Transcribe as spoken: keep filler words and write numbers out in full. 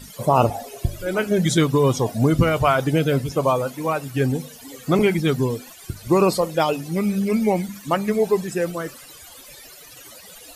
Faar. tey naka nga gisee Gora Sock muy préparé diggante Fils de Balla di waaj a génn nan nga gisee Gora. Gora Sock daal ñun ñun moom man ni ma ko gisee mooy